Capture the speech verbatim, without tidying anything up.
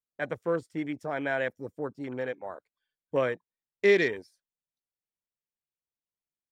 at the first T V timeout after the fourteen minute mark. But it is